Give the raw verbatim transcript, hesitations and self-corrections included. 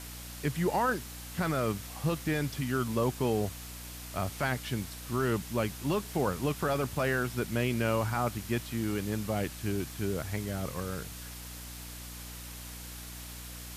if you aren't kind of hooked into your local uh, factions group, like look for it. Look for other players that may know how to get you an invite to, to hang out or